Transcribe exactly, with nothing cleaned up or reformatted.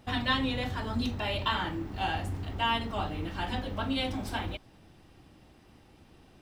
ทางด้านนี้เลยค่ะลองหยิบไปอ่านได้ก่อนเลยนะคะถ้าเกิดว่ามีอะไรสงสัยเนี่ย